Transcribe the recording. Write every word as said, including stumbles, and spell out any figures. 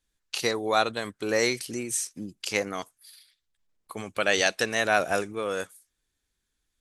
qué guardo en playlist y qué no, como para ya tener a- algo de-